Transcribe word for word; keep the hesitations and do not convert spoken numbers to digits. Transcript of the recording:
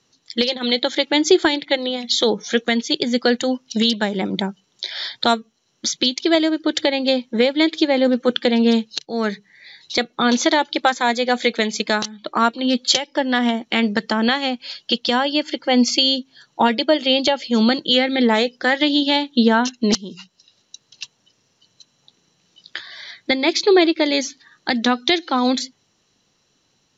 लेकिन हमने तो फ्रीक्वेंसी फाइंड करनी है, सो frequency is equal to we by lambda. तो आप स्पीड की वैल्यू भी पुट करेंगे, वेवलेंथ की वैल्यू भी पुट करेंगे, और जब आंसर आपके पास आ जाएगा फ्रीक्वेंसी का, तो आपने ये चेक करना है एंड बताना है कि क्या ये frequency Audible range of human ear में लाइक कर रही है या नहीं। The next numerical is a doctor counts